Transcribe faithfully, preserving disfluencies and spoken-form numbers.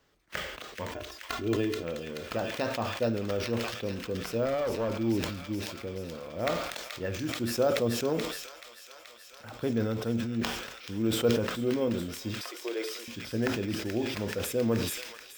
En fait, le ré, euh, quatre arcanes majeures qui tombent comme ça, roi d'eau, dix d'eau, c'est quand même, voilà. Il y a juste ça, attention. Après, bien entendu, je vous le souhaite à tout le monde, mais c'est collectif. C'est très bien qu'il y a des taureaux qui vont passer un mois d'ici.